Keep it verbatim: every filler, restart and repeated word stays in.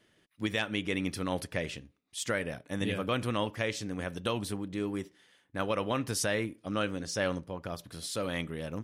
without me getting into an altercation, straight out. And then yeah. if I got into an altercation, then we have the dogs that we deal with. Now, what I wanted to say, I'm not even going to say on the podcast because I'm so angry at them.